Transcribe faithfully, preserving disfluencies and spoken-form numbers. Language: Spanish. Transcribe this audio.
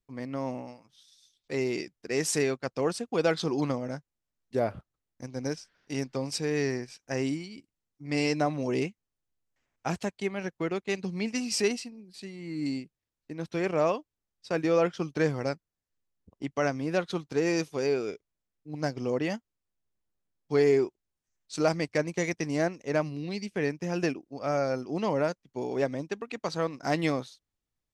o menos eh, trece o catorce jugué Dark Souls uno, ¿verdad? Ya. ¿Entendés? Y entonces ahí me enamoré. Hasta que me recuerdo que en dos mil dieciséis, si, si, si no estoy errado, salió Dark Souls tres, ¿verdad? Y para mí Dark Souls tres fue una gloria. Fue, so, las mecánicas que tenían eran muy diferentes al del u- al uno, ¿verdad? Tipo, obviamente porque pasaron años